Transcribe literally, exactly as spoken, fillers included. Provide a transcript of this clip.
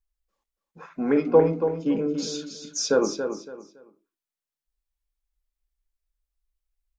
of Milton Keynes itself.